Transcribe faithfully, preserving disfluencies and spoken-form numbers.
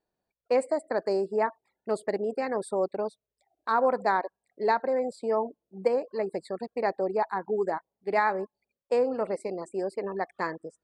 Esta estrategia nos permite a nosotros abordar la prevención de la infección respiratoria aguda, grave, en los recién nacidos y en los lactantes.